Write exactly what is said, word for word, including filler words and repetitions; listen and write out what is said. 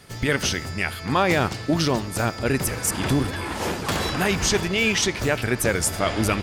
W pierwszych dniach maja urządza rycerski turniej. Najprzedniejszy kwiat rycerstwa u